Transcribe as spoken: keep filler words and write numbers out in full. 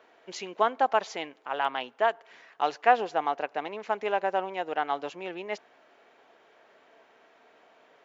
un cinquanta per cent, a la meitat, els casos de maltractament infantil a Catalunya durant el dos mil vint és